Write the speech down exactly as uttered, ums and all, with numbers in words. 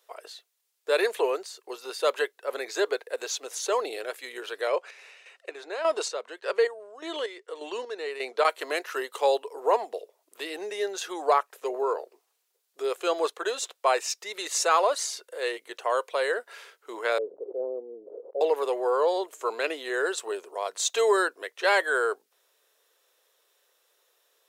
That influence was the subject of an exhibit at the Smithsonian a few years ago, and is now the subject of a really illuminating documentary called Rumble, The Indians Who Rocked the World. The film was produced by Stevie Salas, a guitar player who has performed all over the world for many years with Rod Stewart, Mick Jagger,